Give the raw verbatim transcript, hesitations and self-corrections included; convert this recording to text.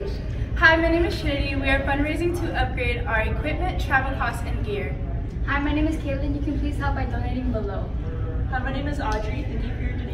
Hi, my name is Trinity. We are fundraising to upgrade our equipment, travel costs, and gear. Hi, my name is Caitlin. You can please help by donating below. Hi, my name is Audrey. Thank you for your donation.